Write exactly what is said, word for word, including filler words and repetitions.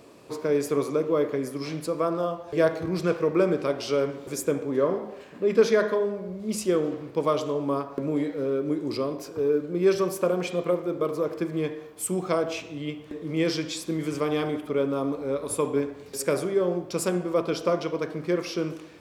Polska jest rozległa, jaka jest zróżnicowana, jak różne problemy także występują, no i też jaką misję poważną ma mój, mój urząd. My jeżdżąc staramy się naprawdę bardzo aktywnie słuchać i, i mierzyć z tymi wyzwaniami, które nam osoby wskazują. Czasami bywa też tak, że po takim pierwszym